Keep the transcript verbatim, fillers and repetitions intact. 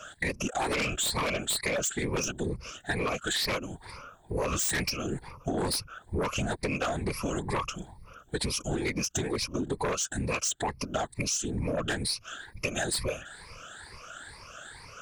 At the orange silent, scarcely visible, and like a shadow, was a sentinel who was walking up and down before a grotto, which was only distinguishable because in that spot the darkness seemed more dense than elsewhere.